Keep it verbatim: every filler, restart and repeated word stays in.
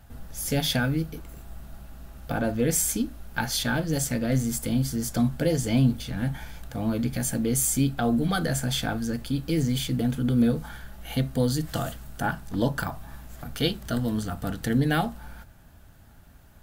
se a chave, para ver se as chaves S H existentes estão presentes, né? Então ele quer saber se alguma dessas chaves aqui existe dentro do meu repositório, tá? Local, ok? Então vamos lá para o terminal.